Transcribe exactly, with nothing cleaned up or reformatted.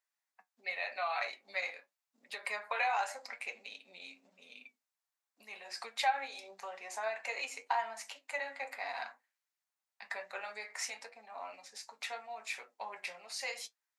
Mira, no, ay, me, yo quedé fuera de base porque ni, ni, ni, ni lo he escuchado y podría saber qué dice. Además que creo que acá, acá en Colombia siento que no, no se escucha mucho, o yo no sé